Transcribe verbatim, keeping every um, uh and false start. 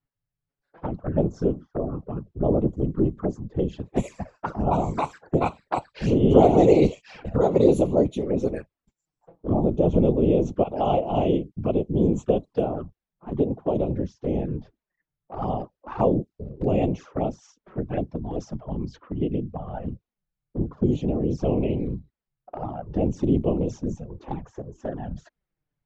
comprehensive uh, but relatively brief presentation. um, she, brevity, brevity is a virtue, isn't it? Well, it definitely is, but I, I but it means that uh, I didn't quite understand uh, how land trusts prevent the loss of homes created by inclusionary zoning, uh, density bonuses, and tax incentives.